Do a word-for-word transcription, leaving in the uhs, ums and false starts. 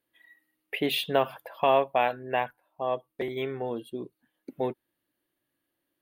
پیشنهادها و نقدها به این موضوع